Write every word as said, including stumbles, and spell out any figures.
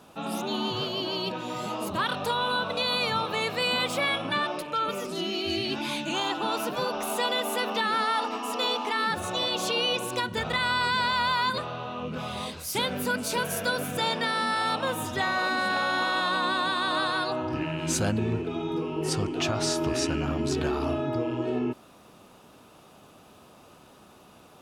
Z Bartolomějovy věže nad Plzní, jeho zvuk se nese vdál z nejkrásnější z katedrál. Sen, co často se nám zdál. Sen, co často se nám zdál.